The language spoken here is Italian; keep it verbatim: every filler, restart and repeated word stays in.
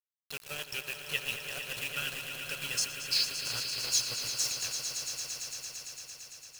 raggio del pianeta rimane tuttavia sconosciuto anche la sua densità.